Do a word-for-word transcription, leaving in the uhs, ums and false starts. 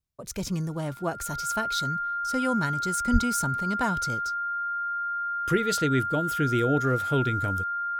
what's getting in the way of work satisfaction, so your managers can do something about it. Previously, we've gone through the order of holding conversations.